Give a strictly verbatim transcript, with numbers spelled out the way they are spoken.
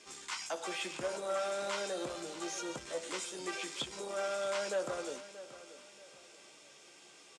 Akushibana wameniso, at least in the trip, Shimwana,